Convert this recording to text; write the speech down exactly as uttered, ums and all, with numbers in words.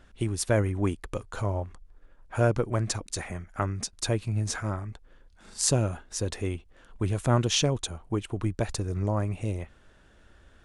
He was very weak but calm. Herbert went up to him and, taking his hand, "Sir," said he, "we have found a shelter which will be better than lying here."